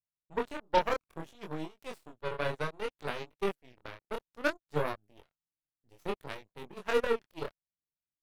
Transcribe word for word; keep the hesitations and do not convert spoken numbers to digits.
मुझे बहुत खुशी हुई कि सुपरवाइजर ने क्लाइंट के फीडबैक पर तुरंत जवाब दिया, जिसे क्लाइंट ने भी हाईलाइट किया।